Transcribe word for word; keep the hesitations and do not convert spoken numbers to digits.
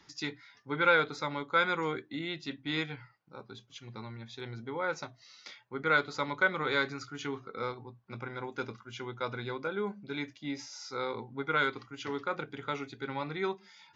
Выбираю эту самую камеру и теперь, да, то есть почему-то она у меня все время сбивается. Выбираю эту самую камеру и один из ключевых, вот, например, вот этот ключевой кадр я удалю, Delete Keys. Выбираю этот ключевой кадр, перехожу теперь в Unreal,